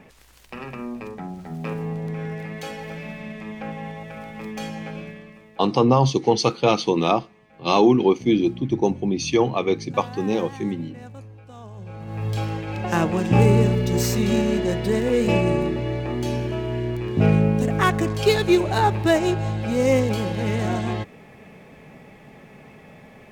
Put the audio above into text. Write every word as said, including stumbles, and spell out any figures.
Entendant se consacrer à son art, Raoul refuse toute compromission avec ses partenaires féminines. I would live to see the day that I could give you up, babe, yeah.